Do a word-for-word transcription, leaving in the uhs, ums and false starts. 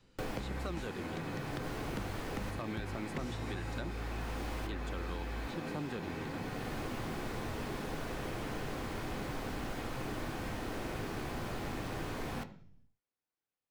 십삼 절입니다. 사무엘상 삼십일 장 일 절로 십삼 절입니다.